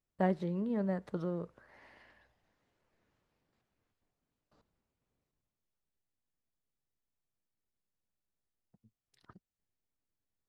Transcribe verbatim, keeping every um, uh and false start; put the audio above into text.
Tadinho, né? Todo.